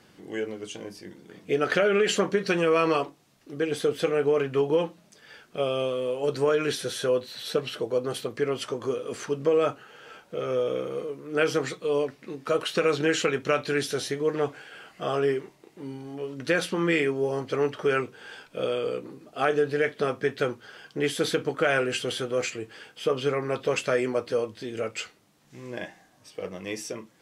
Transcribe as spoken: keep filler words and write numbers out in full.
u jednoj rečenici. I na kraju lično pitanje vama, bili ste u Crnoj Gori dugo, odvojili ste se od srpskog, odnosno pirotskog fudbala. Ne znam kako ste razmišljali, pratili ste sigurno, ali gdje smo mi u ovom trenutku, jer, ajde direktno da pitam, niste se pokajali što ste došli, s obzirom na to šta imate od igrača? Ne, stvarno nisam.